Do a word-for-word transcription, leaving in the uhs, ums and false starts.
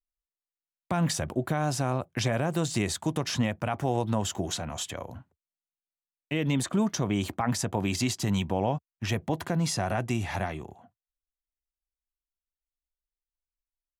Panksepp ukázal, že radosť je skutočne prapôvodnou skúsenosťou. Jedným z kľúčových Panksepových zistení bolo, že potkany sa rady hrajú.